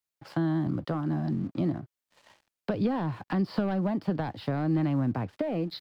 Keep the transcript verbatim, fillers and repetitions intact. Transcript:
and Madonna and, you know. But yeah, and so I went to that show and then I went backstage